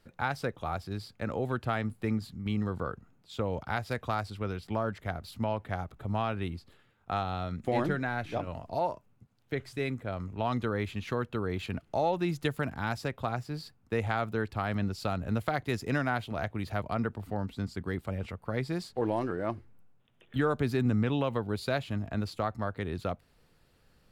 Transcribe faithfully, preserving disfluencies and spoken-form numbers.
asset classes, and over time, things mean revert. So asset classes, whether it's large cap, small cap, commodities, um, international, yep. all fixed income, long duration, short duration, all these different asset classes, they have their time in the sun. And the fact is, international equities have underperformed since the great financial crisis. Or longer, yeah. Europe is in the middle of a recession, and the stock market is up.